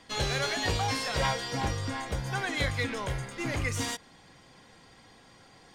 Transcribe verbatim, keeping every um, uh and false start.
¿Pero qué le pasa? No me digas que no. Dime que sí.